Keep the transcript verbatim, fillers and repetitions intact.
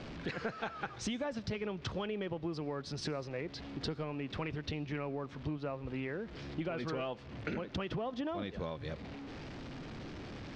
So you guys have taken home twenty Maple Blues Awards since two thousand eight. You took home the twenty thirteen Juno Award for Blues Album of the Year. You guys twenty twelve. Were twenty twelve, Juno? twenty twelve, yep.